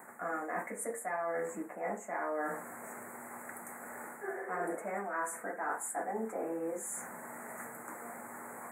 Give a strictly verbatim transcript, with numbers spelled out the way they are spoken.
Um, after six hours, you can shower. Um, the tan lasts for about seven days.